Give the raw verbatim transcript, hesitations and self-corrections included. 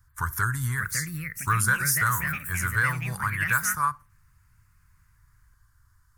For thirty years. For thirty years. Rosetta, Rosetta Stone, Stone is available on your desktop